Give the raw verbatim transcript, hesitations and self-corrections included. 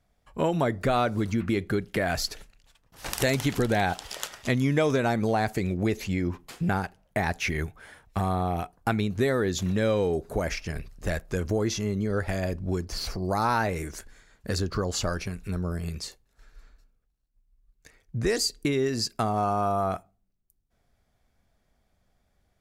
Oh my God, would you be a good guest? Thank you for that. And you know that I'm laughing with you, not at you. Uh, I mean, there is no question that the voice in your head would thrive as a drill sergeant in the Marines. This is uh,